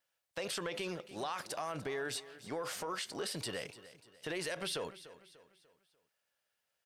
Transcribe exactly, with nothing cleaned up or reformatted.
Thanks for making Locked On Bears your first listen today. Today's episode